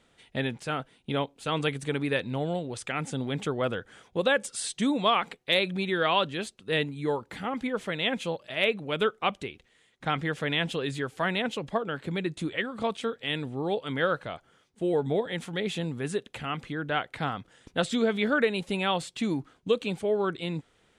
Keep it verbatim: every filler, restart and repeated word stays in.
And it uh, you know sounds like it's going to be that normal Wisconsin winter weather. Well, that's Stu Muck, ag meteorologist, and your Compeer Financial ag weather update. Compeer Financial is your financial partner committed to agriculture and rural America. For more information, visit compeer dot com. Now, Stu, have you heard anything else, too, looking forward in